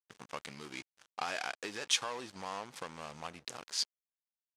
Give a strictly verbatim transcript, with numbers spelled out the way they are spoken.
fucking movie. I, I is that Charlie's mom from uh, Mighty Ducks?